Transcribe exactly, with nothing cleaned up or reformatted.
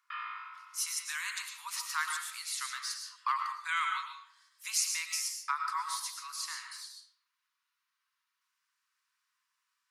Since the range of both types of instruments are comparable, this makes acoustical sense.